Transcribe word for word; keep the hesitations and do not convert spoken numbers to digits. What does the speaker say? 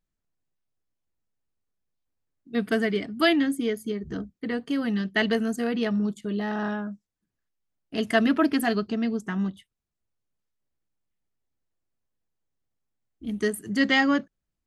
Me pasaría. Bueno, sí, es cierto. Creo que, bueno, tal vez no se vería mucho la, el cambio porque es algo que me gusta mucho. Entonces, yo te hago